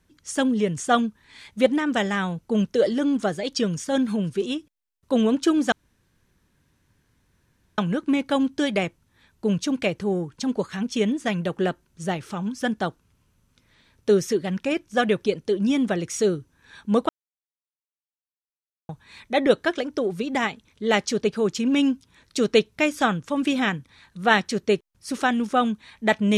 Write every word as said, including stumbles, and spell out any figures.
Sông liền sông, Việt Nam và Lào cùng tựa lưng vào dãy Trường Sơn hùng vĩ, cùng uống chung dòng dòng nước Mekong tươi đẹp, cùng chung kẻ thù trong cuộc kháng chiến giành độc lập, giải phóng dân tộc. Từ sự gắn kết do điều kiện tự nhiên và lịch sử, mối quan hệ đã được các lãnh tụ vĩ đại là Chủ tịch Hồ Chí Minh, Chủ tịch Cây Sòn Phong Vi Hàn và Chủ tịch Suphanuvong đặt nền